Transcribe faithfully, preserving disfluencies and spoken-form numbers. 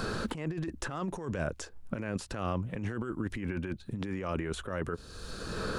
Candidate Tom Corbett, announced Tom, and Herbert repeated it into the audio scriber.